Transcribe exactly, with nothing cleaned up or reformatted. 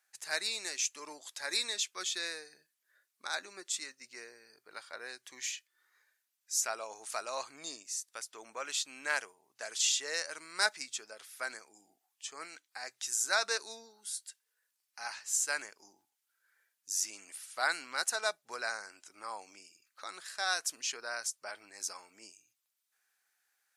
ترینش دروغ ترینش باشه معلومه چیه دیگه، بالاخره توش صلاح و فلاح نیست، پس دنبالش نرو. در شعر مپیچ و در فن او، چون اکذب اوست احسن او. زین فن مطلب بلند نامی، کان ختم شده است بر نظامی.